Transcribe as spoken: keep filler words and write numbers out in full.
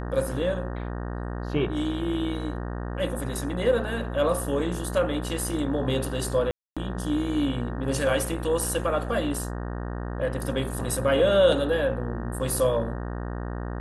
brasileiro. Sim. E a Inconfidência Mineira, né? Ela foi justamente esse momento da história em que Minas Gerais tentou se separar do país. É, teve também a Inconfidência Baiana, né? Não foi só